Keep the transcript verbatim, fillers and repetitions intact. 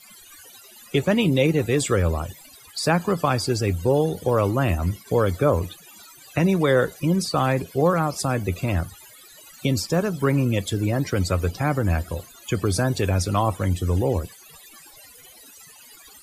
If any native Israelite sacrifices a bull or a lamb or a goat anywhere inside or outside the camp, instead of bringing it to the entrance of the tabernacle to present it as an offering to the Lord,